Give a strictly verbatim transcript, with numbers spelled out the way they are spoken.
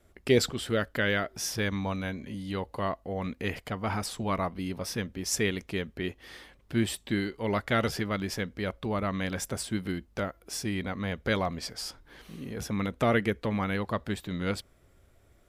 keskushyökkääjä semmoinen, joka on ehkä vähän suoraviivaisempi, selkeämpi, pystyy olla kärsivällisempi ja tuoda meille sitä syvyyttä siinä meidän pelaamisessa. Ja semmoinen targetomainen, joka pystyy myös